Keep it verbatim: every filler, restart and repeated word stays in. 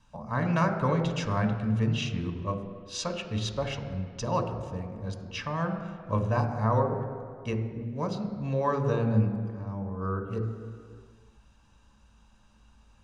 I'm not going to try to convince you of such a special and delicate thing as the charm of that hour. It wasn't more than an hour. It